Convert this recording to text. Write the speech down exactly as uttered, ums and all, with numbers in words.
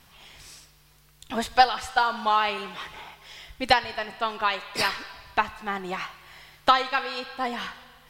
Voisi pelastaa maailman. Mitä niitä nyt on kaikkia? Batman ja Taikaviitta ja